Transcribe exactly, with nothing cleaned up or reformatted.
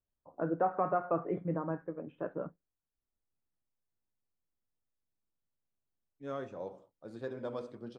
Also das war das, was ich mir damals gewünscht hätte. Ja, ich auch. Also ich hätte mir damals gewünscht,